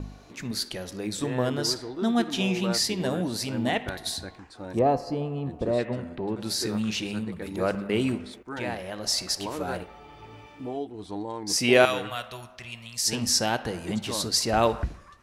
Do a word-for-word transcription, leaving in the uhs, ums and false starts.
que as leis humanas não atingem senão os ineptos, e assim empregam todo o seu engenho no melhor meio que a elas se esquivarem. Se há uma doutrina insensata e antissocial,